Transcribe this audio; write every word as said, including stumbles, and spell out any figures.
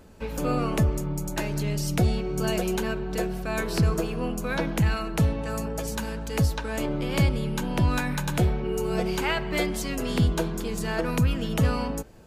Before, I just keep lighting up the fire so we won't burn out. Though it's not this bright anymore. What happened to me? 'Cause I don't really know.